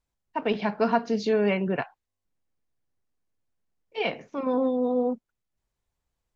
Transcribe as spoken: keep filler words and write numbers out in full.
多分ひゃくはちじゅうえんぐらい。で、その、